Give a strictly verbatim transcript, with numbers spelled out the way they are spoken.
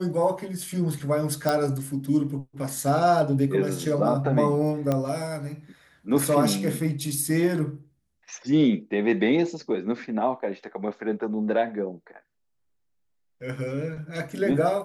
igual aqueles filmes que vai uns caras do futuro pro passado, daí começa a tirar uma, uma Exatamente. onda lá, né? O No pessoal acha que é fim, feiticeiro. sim, teve bem essas coisas. No final, cara, a gente acabou enfrentando um dragão, cara. Aham. Ah, que E o, legal.